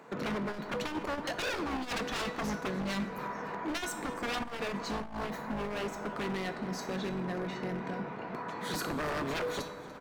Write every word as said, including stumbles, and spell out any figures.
trochę było odpoczynku i raczej pozytywnie. Na spokojnie, rodzinnie, w miłej, spokojnej atmosferze minęły święta. Wszystko było dobrze.